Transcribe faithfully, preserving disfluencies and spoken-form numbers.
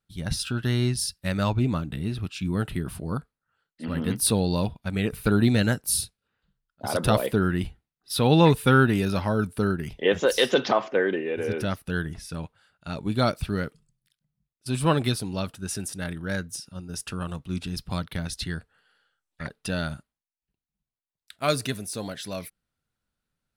yesterday's M L B Mondays, which you weren't here for. So mm-hmm. I did solo. I made it thirty minutes. It's a tough thirty. Solo thirty is a hard thirty. It's, it's a it's a tough thirty. It it's is. a tough thirty. So uh, we got through it. So I just want to give some love to the Cincinnati Reds on this Toronto Blue Jays podcast here. But uh, I was given so much love.